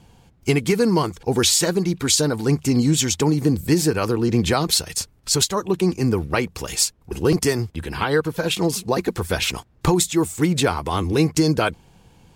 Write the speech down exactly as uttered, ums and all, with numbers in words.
In a given month, over seventy percent of LinkedIn users don't even visit other leading job sites. So start looking in the right place. With LinkedIn, you can hire professionals like a professional. Post your free job on linkedin dot com.